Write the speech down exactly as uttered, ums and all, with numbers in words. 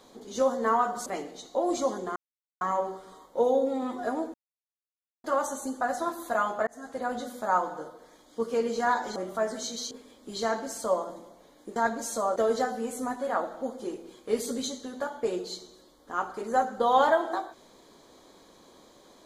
jornal absorvente, ou jornal, ou um, é um troço assim, parece uma fralda, parece material de fralda, porque ele já, já ele faz o xixi e já absorve, então absorve. Então eu já vi esse material, por quê? Ele substitui o tapete, tá? Porque eles adoram o tapete.